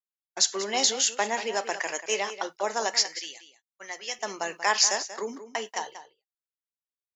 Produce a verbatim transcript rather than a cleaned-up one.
Els polonesos van arribar per carretera al port d'Alexandria, on havien d'embarcar-se rumb a Itàlia.